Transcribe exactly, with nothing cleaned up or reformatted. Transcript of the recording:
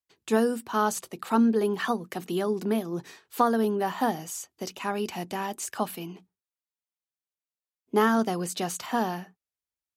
drove past the crumbling hulk of the old mill, following the hearse that carried her dad's coffin. Now there was just her,